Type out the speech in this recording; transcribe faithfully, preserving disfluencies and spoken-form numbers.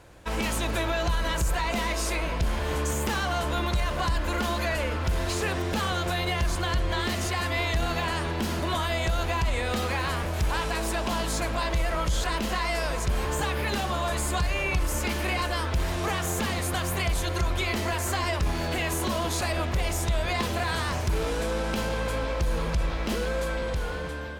Если бы ты была настоящей, стала бы мне подругой, шептала бы нежно ночами юга, мой юга-юга. А так все больше по миру шатаюсь, захлебываюсь своим секретом, бросаюсь навстречу другим, бросаю и слушаю песню ветра.